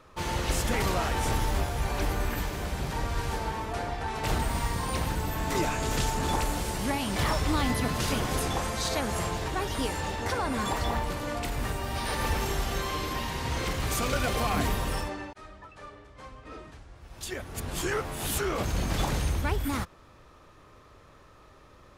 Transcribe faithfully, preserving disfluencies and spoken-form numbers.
Stabilize. Rain outlines your fate. Show them right here. Come on out. Solidify. Right now.